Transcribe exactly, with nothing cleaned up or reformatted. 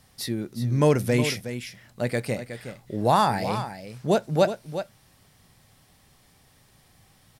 to, to motivation. motivation. Like, okay, like, okay, why? why? What? What? What? what